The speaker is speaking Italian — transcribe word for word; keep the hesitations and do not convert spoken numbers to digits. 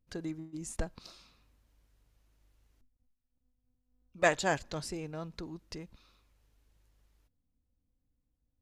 punto di vista. Beh, certo, sì, non tutti.